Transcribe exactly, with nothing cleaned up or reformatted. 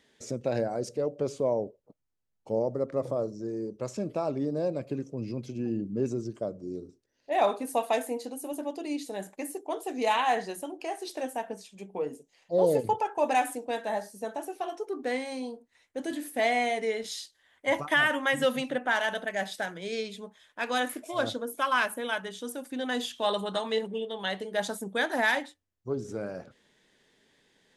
sessenta reais, que é o pessoal cobra para fazer, para sentar ali, né, naquele conjunto de mesas e cadeiras. É, o que só faz sentido se você for turista, né? Porque se, quando você viaja, você não quer se estressar com esse tipo de coisa. Então, se É, for para cobrar cinquenta reais pra você sentar, você fala, tudo bem, eu tô de férias, é vai, caro, mas eu vim preparada para gastar mesmo. Agora, se, poxa, você tá lá, sei lá, deixou seu filho na escola, vou dar um mergulho no mar e tem que gastar cinquenta reais? pois é.